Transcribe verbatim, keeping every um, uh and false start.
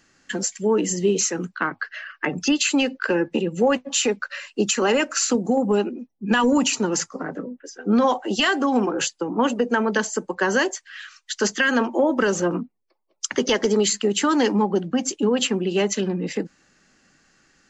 Большинство известен как античник, переводчик и человек сугубо научного склада образа. Но я думаю, что, может быть, нам удастся показать, что странным образом такие академические ученые могут быть и очень влиятельными фигурами.